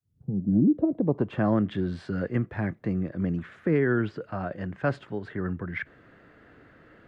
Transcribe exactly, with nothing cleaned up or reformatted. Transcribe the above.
program, we talked about the challenges uh, impacting many fairs uh, and festivals here in British